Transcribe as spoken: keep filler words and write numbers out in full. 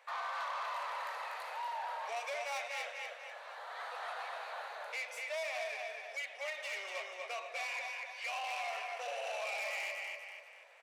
Well, they're not here. Instead, we bring you the Backyard Boys.